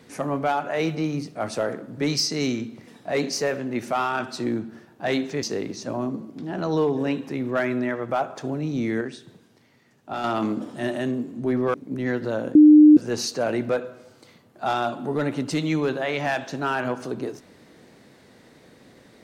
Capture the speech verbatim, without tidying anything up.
From about A D, or sorry, B C eight seventy-five to eight fifty. So I'm had a little lengthy reign there of about twenty years. Um, and, and we were near the this study, but uh, we're going to continue with Ahab tonight, hopefully get